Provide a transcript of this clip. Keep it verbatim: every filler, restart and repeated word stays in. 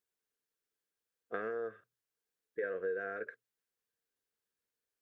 Ah, Fear of the Dark.